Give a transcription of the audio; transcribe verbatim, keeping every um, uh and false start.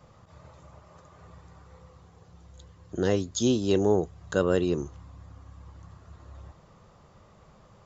найди ему говорим